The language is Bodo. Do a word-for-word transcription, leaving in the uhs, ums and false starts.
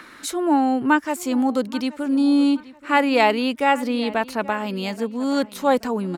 समाव माखासे मददगिरिफोरनि हारिआरि गाज्रि बाथ्रा बाहायनाया जोबोद सहायथावैमोन।